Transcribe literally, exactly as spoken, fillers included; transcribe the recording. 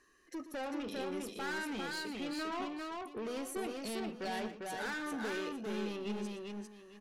to tell me in Spanish, you know, listen and write down the meaning.